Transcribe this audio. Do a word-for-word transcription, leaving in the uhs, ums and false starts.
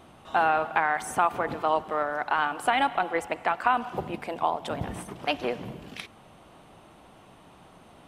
of our software developer um, sign up on gracemake dot com. Hope you can all join us. Thank you.